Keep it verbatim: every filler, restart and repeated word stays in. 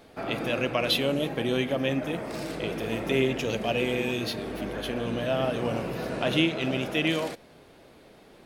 Este, reparaciones periódicamente este, de techos, de paredes, filtraciones de humedad, y bueno, allí el Ministerio